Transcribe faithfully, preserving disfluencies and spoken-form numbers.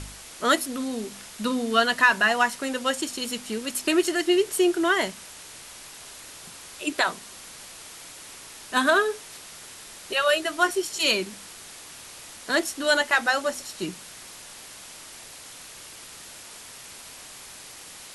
Antes do, do ano acabar, eu acho que eu ainda vou assistir esse filme. Esse filme é de dois mil e vinte e cinco, não é? Então. Aham. Uhum, eu ainda vou assistir ele. Antes do ano acabar, eu vou assistir.